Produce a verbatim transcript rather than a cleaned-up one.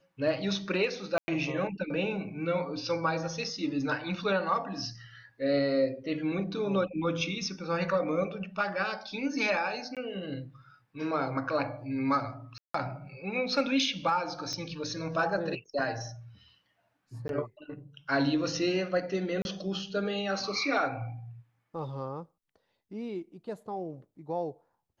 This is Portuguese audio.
né? E os preços da região também não, são mais acessíveis. Na, em Florianópolis, é, teve muito notícia, o pessoal reclamando de pagar quinze reais num, numa, uma, uma, um sanduíche básico, assim, que você não paga três reais. Então, ali você vai ter menos custo também associado. Aham. E, e questão, igual,